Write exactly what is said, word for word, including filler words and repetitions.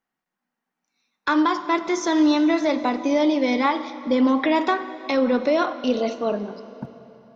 Ambas partes son miembros del Partido Liberal Demócrata Europeo y Reforma.